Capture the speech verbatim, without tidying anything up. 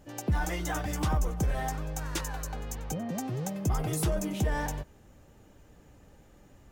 Nyami nyami wabotre. Mami so bi share.